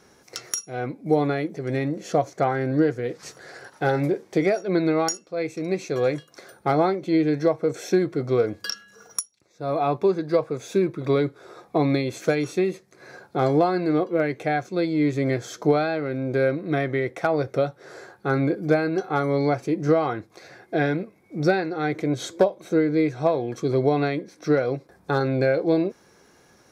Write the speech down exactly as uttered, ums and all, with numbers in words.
um, one eighth of an inch soft iron rivets, and to get them in the right place initially I like to use a drop of super glue. So I'll put a drop of super glue on these faces. I'll line them up very carefully using a square and um, maybe a caliper, and then I will let it dry. Um, then I can spot through these holes with a one eighth drill, and uh, one